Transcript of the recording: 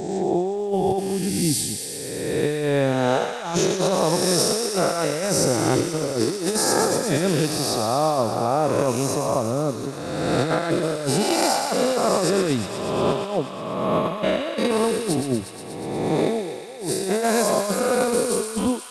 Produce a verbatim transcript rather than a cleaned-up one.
Alguém está falando. Fazendo aí. Eu não